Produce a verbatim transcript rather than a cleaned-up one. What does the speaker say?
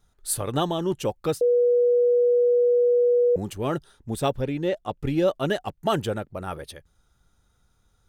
સરનામાનું ચોક્કસ મૂંઝવણ મુસાફરીને અપ્રિય અને અપમાનજનક બનાવે છે.